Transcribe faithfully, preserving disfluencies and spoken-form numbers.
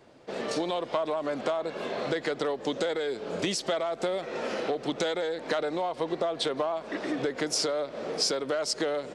unor parlamentari de către o putere disperată, o putere care nu a făcut altceva decât să servească